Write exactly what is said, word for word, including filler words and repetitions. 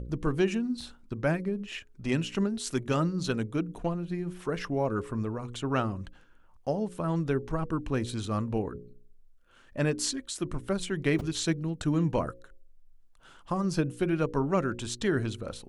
The provisions, the baggage, the instruments, the guns, and a good quantity of fresh water from the rocks around all found their proper places on board. And at six the professor gave the signal to embark. Hans had fitted up a rudder to steer his vessel,